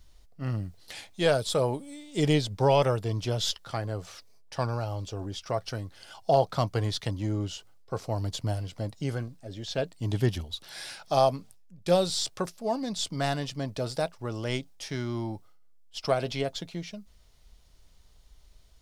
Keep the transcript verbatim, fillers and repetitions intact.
Mm. Yeah, so it is broader than just kind of turnarounds or restructuring. All companies can use performance management, even, as you said, individuals. Um, does performance management, does that relate to strategy execution?